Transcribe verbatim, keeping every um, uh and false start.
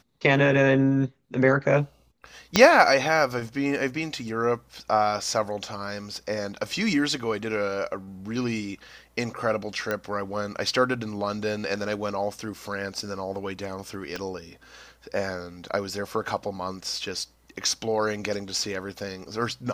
Canada and America? Yeah, I have. I've been I've been to Europe uh, several times, and a few years ago I did a, a really incredible trip where I went. I started in London, and then I went all through France, and then all the way down through Italy, and I was there for a couple months, just exploring, getting to see everything. Or